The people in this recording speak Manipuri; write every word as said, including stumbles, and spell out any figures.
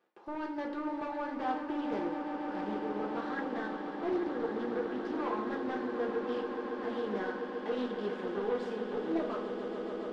ꯐꯣꯟ ꯑꯗꯨ ꯃꯉꯣꯟꯗ ꯄꯤꯒꯅꯨ꯫ ꯀꯔꯤꯒꯨꯝꯕ ꯃꯍꯥꯛꯅ ꯑꯩꯒꯤ ꯅꯣꯛꯅꯤꯡꯕ ꯚꯤꯗꯤꯑꯣ ꯑꯃ ꯅꯝꯂꯕꯗꯤ ꯑꯩꯅ ꯑꯩꯒꯤ ꯐꯣꯂꯣꯋꯔꯁꯤꯡ ꯄꯨꯝꯅꯃꯛ